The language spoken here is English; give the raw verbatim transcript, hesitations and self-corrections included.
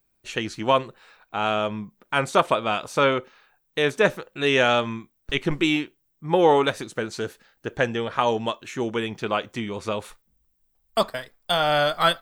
shapes you want, um, and stuff like that. So it's definitely um, it can be more or less expensive depending on how much you're willing to like do yourself. Okay, uh, I